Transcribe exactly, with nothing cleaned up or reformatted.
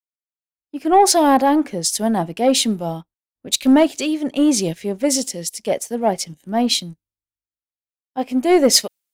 You can also add anchors to a navigation bar, which can make it even easier for your visitors to get to the right information. I can do this for